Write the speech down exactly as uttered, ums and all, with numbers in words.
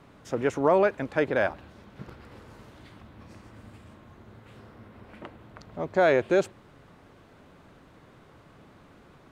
So just roll it and take it out. Okay, at this